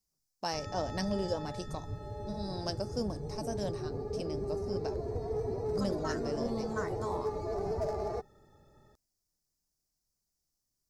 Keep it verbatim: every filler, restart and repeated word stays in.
ไปเออนั่งเรือมาที่เกาะอืมมันก็คือเหมือนถ้าจะเดินทางทีหนึ่งก็คือแบบหนึ่งวันไปเลยเนี่ยหลายต่อ